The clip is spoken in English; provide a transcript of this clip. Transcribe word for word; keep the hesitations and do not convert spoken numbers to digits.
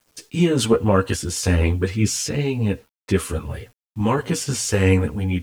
is what Marcus is saying, but he's saying it differently. Marcus is saying that we need